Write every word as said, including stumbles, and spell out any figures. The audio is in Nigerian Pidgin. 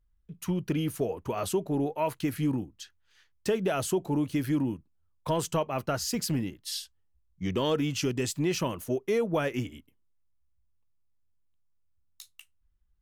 two three four to Asokoro off Kefi Road. Take the Asokoro Kefi Road. Come stop after six minutes. You don't reach your destination for A Y A.